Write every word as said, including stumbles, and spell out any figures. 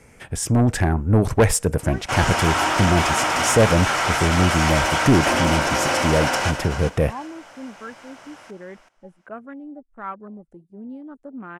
A small town northwest of the French capital in nineteen sixty-seven, before moving there for good in nineteen sixty-eight until her death. Almost universally considered as governing the problem of the union of the mind